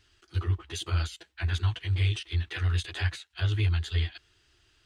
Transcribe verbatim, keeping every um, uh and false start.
The group dispersed and has not engaged in terrorist attacks as vehemently